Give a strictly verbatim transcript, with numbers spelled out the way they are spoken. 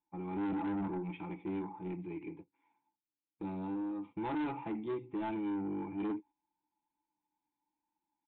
على ولي الأمر ومش عارف ايه وحاجات زي كده. ففي مرة اتحججت يعني وهربت.